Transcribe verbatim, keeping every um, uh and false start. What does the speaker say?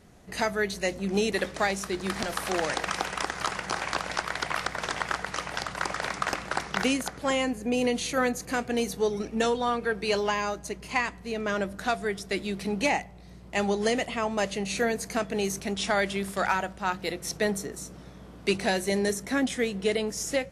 Coverage that you need at a price that you can afford. These plans mean insurance companies will no longer be allowed to cap the amount of coverage that you can get and will limit how much insurance companies can charge you for out-of-pocket expenses. Because in this country, getting sick